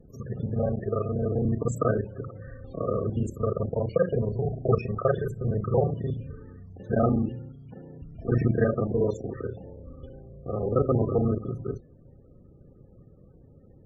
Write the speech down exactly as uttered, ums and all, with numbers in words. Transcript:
наверное, его не поставить диск в этом планшете, но был очень качественный, громкий, прям очень приятно было слушать. В этом огромный плюс.